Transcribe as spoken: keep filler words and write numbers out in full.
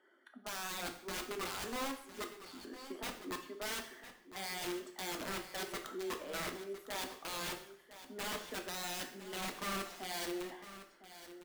by working with others, to help the YouTuber, and um, it was basically a concept of no sugar, no gluten,